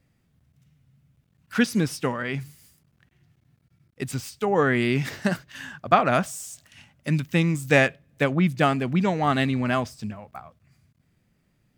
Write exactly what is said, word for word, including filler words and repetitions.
Christmas Story, it's a story about us and the things that, that we've done that we don't want anyone else to know about.